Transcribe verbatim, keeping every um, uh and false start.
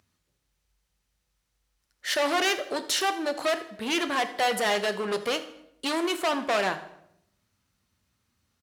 শহরের উৎসব মুখর ভিড়ভাট্টার জায়গাগুলোতে ইউনিফর্ম পরা।